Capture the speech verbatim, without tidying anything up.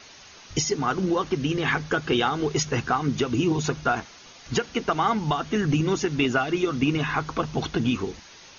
इससे मालूम हुआ कि दीन हक का क़याम व इस्तेहकाम जब ही हो सकता है जबकि तमाम बातिल दीनों से बेजारी और दीन हक पर पुख्तगी हो।